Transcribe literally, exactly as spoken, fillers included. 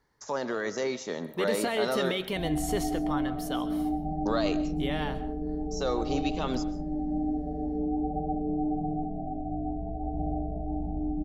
slanderization. They right? decided Another... to make him insist upon himself. Right. Yeah. So he becomes